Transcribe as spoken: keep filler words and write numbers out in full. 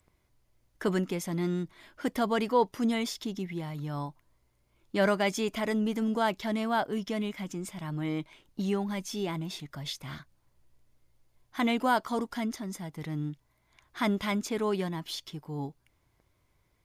그분께서는 흩어버리고 분열시키기 위하여 여러 가지 다른 믿음과 견해와 의견을 가진 사람을 이용하지 않으실 것이다. 하늘과 거룩한 천사들은 한 단체로 연합시키고